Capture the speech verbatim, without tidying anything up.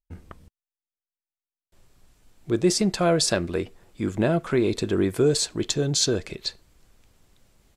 With this entire assembly, you've now created a reverse return circuit.